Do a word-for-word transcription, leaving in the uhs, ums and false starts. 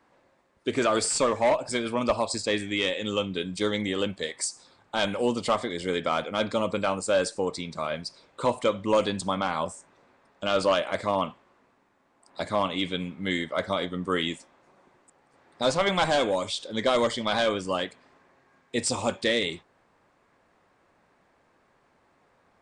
because I was so hot, because it was one of the hottest days of the year in London during the Olympics, and all the traffic was really bad, and I'd gone up and down the stairs fourteen times, coughed up blood into my mouth, and I was like, I can't, I can't even move, I can't even breathe. I was having my hair washed, and the guy washing my hair was like, it's a hot day.